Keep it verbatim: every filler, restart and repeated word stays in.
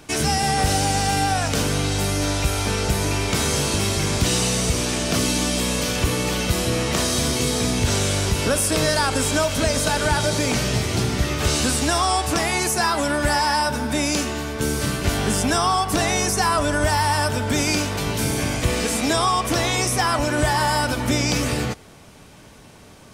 Let's sing it out. There's no place I'd rather be. There's no place I would rather be. There's no place I would rather be. There's no place I would rather be.